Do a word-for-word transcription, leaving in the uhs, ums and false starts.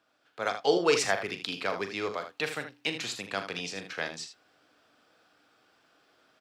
but I'm always happy to geek out with you about different interesting companies and trends.